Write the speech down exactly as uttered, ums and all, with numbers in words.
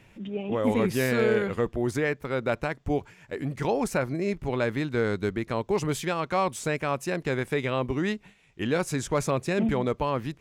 Bien, ouais, on revient sûr. reposer, être d'attaque pour une grosse avenue pour la ville de, de Bécancour. Je me souviens encore du cinquantième qui avait fait grand bruit. Et là, c'est le soixantième, mm-hmm. puis on n'a pas envie de